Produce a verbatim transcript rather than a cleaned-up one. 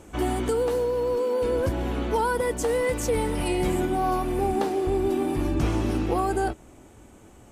的路，我的剧情已落幕，我的